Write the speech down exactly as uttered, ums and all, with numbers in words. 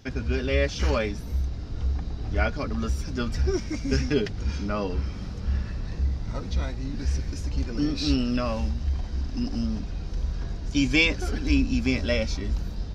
Make a good last choice. Y'all caught them little. No. I'm trying to give you the sophisticated lash. Mm-mm, no. Mm-mm. Events need event lashes.